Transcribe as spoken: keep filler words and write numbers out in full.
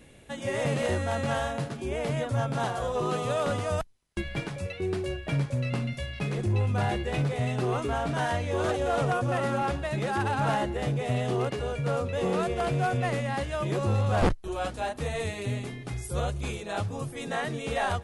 Yeah, mama, yeah, mama, oh yo yo. Ekumba tenge, oh mama, yo yo. Ekumba tenge, oh totombe, oh totombe ya yo. Ekumba tuakate, soki na kufinani ya.